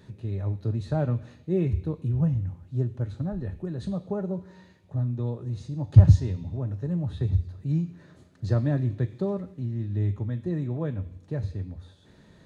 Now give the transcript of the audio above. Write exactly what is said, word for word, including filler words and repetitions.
que autorizaron esto, y bueno, y el personal de la escuela. Yo me acuerdo cuando decimos, ¿qué hacemos? Bueno, tenemos esto. Y llamé al inspector y le comenté, digo, bueno, ¿qué hacemos?